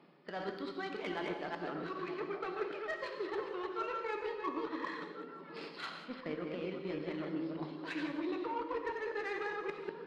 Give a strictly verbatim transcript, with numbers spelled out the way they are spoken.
Credo tu suegra e la legación. No, porque por favor, ¿qué estás hablando? Solo mi amigo. Espero que él piense lo mismo. Ay, abuela, ¿cómo puedes hacer algo así?